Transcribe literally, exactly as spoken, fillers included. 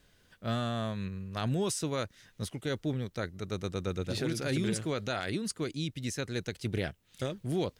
Амосова, насколько я помню, так, да-да-да-да-да, улица Аюнского, да, Аюнского и пятьдесят лет октября. А? Вот.